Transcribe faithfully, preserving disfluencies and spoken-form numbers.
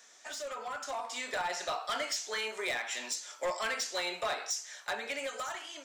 episode, I want to talk to you guys about unexplained reactions or unexplained bites. I've been getting a lot of emails